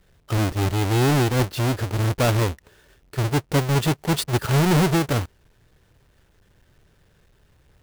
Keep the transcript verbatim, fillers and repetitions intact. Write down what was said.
अंधेरे में मेरा जी घबराता है क्योंकि तब मुझे कुछ दिखाई नहीं देता।